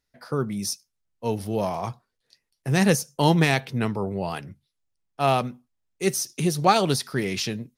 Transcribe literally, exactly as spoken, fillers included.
Kirby's Au revoir, and that is O M A C number one. Um, it's his wildest creation.